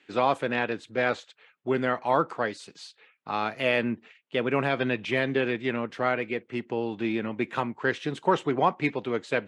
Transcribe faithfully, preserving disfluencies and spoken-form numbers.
is often at its best when there are crises. Uh, and again, we don't have an agenda to, you know, try to get people to, you know, become Christians. Of course, we want people to accept